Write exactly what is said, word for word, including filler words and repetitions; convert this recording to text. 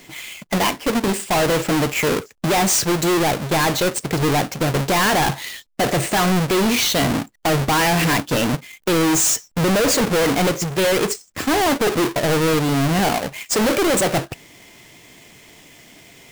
And that couldn't be farther from the truth. Yes, we do like gadgets because we like to gather data, but the foundation of biohacking is the most important, and it's very, it's kind of like what we already know. So look at it as like a